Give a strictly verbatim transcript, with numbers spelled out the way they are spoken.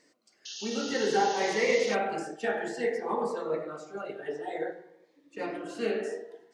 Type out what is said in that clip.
We looked at Isaiah chapter, chapter six. I almost sounded like an Australian. Isaiah chapter six.